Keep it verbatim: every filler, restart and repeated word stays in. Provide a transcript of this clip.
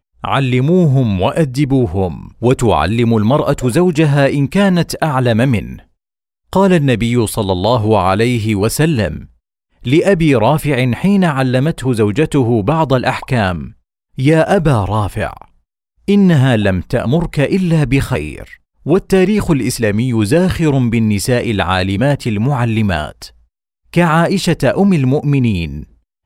علموهم وأدبوهم. وتعلم المرأة زوجها إن كانت أعلم منه. قال النبي صلى الله عليه وسلم لأبي رافع حين علمته زوجته بعض الأحكام: يا أبا رافع، إنها لم تأمرك إلا بخير. والتاريخ الإسلامي زاخر بالنساء العالمات المعلمات، كعائشة أم المؤمنين